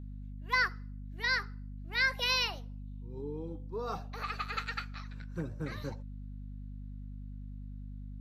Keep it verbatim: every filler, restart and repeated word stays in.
Rock, rock, Rocky. Oba.